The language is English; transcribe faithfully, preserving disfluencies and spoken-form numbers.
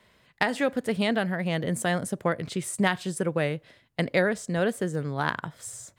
Azriel puts a hand on her hand in silent support, and she snatches it away, and Eris notices and laughs.